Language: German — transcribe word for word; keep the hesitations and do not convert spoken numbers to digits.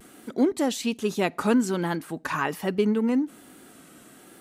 unterschiedlicher Konsonant-Vokal-Verbindungen?